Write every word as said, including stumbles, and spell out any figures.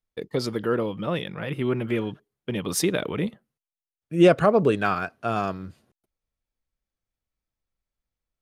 'Cause of the girdle of Melian, right? He wouldn't have be able been able to see that, would he? Yeah, probably not. Um